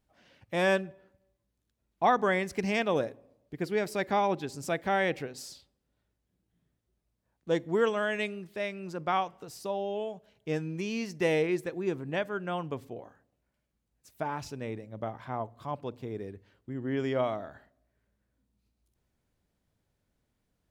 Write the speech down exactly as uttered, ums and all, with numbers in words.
And our brains can handle it because we have psychologists and psychiatrists. Like, we're learning things about the soul in these days that we have never known before. It's fascinating about how complicated we really are.